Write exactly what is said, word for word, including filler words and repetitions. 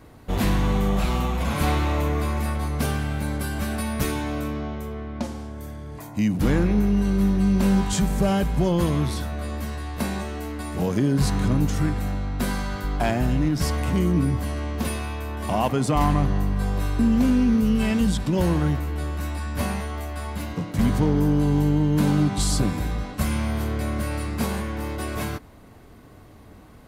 He went to fight wars for his country and his king, of his honor and his glory. The people would sing.